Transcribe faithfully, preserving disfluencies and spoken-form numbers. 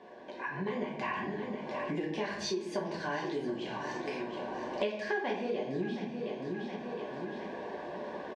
à Manhattan, le quartier central de New York. Elle travaillait la nuit.